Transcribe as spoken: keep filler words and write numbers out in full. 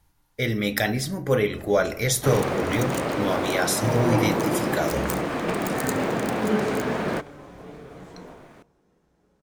El mecanismo por el cual esto ocurrió no había sido identificado.